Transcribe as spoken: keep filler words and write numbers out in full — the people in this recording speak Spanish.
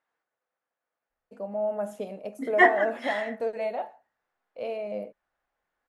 Como más bien exploradora, aventurera. Eh,